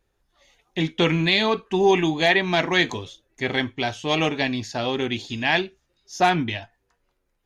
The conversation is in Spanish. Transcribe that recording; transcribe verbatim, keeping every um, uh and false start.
El torneo tuvo lugar en Marruecos, que reemplazó al organizador original, Zambia.